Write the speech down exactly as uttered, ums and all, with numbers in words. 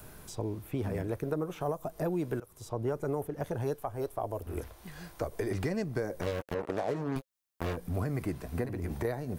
حصل فيها يعني، لكن ده ملوش علاقه قوي بالاقتصاديات لانه في الاخر هيدفع هيدفع برضه يعني. طب الجانب العلمي مهم جدا، الجانب الابداعي